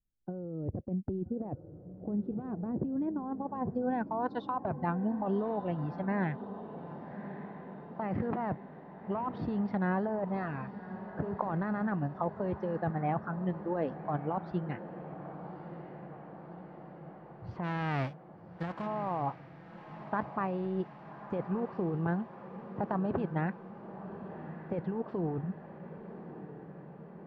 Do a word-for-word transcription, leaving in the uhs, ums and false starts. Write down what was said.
เออจะเป็นปีที่แบบคนคิดว่าบราซิลแน่นอนเพราะบราซิลเนี่ยเขาก็จะชอบแบบดังเรื่องบอลโลกอะไรอย่างงี้ใช่ไหมแต่คือแบบรอบชิงชนะเลิศเนี่ยคือก่อนหน้านั้นอ่ะเหมือนเขาเคยเจอกันมาแล้วครั้งหนึ่งด้วยก่อนรอบชิงอ่ะใช่แล้วก็ซัดไปเจ็ดลูกศูนย์มั้งถ้าจำไม่ผิดนะเจ็ดลูกศูนย์